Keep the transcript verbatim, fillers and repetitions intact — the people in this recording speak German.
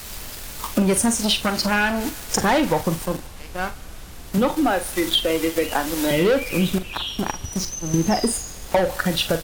Und jetzt hast du dich spontan drei Wochen vor nochmal für den Trail-Event angemeldet und achtzig Kilometer ist auch kein Spaziergang.